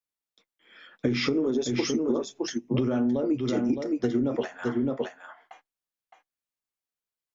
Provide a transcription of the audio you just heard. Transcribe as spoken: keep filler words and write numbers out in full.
Això només és possible, és possible durant la mitjanit de lluna plena. De lluna plena.